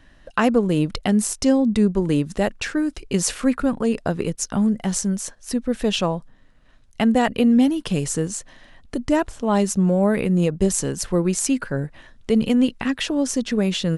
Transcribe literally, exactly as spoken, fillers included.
I believed and still do believe that truth is frequently of its own essence superficial, and that in many cases the depth lies more in the abysses where we seek her than in the actual situation